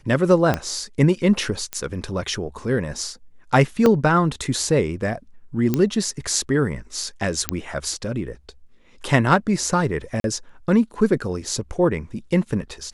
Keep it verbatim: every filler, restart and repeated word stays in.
Nevertheless, in the interests of intellectual clearness, I feel bound to say that religious experience, as we have studied it, cannot be cited as unequivocally supporting the infinitist